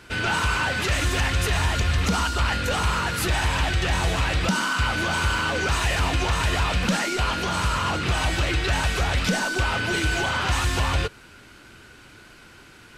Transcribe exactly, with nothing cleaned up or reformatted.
I'm convicted of my thoughts, and now I'm alone. I don't wanna be alone, but we never get what we want.